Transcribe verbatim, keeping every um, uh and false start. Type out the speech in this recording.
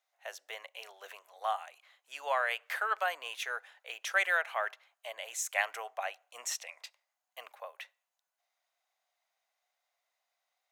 has been a living lie. You are a cur by nature, a traitor at heart, and a scoundrel by instinct." End quote.